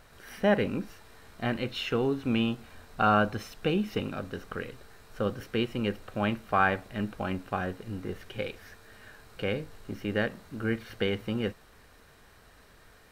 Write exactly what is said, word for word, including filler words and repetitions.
settings, and it shows me uh, the spacing of this grid. So the spacing is zero point five and zero point five in this case. Okay, you see that grid spacing is